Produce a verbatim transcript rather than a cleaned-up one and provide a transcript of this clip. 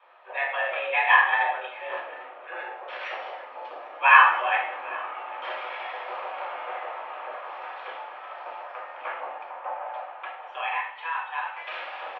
ได้เปิดเองหน้ากากได้แล้วพอดีขึ้นว้าวสวยสวยนะชอบชอบ